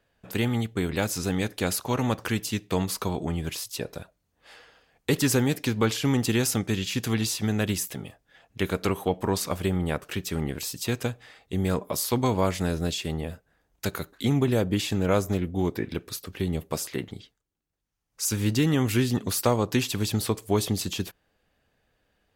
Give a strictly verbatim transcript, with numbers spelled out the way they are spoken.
времени появляются заметки о скором открытии Томского университета. Эти заметки с большим интересом перечитывались семинаристами, для которых вопрос о времени открытия университета имел особо важное значение, так как им были обещаны разные льготы для поступления в последний. С введением в жизнь устава тысяча восемьсот восемьдесят четвёртого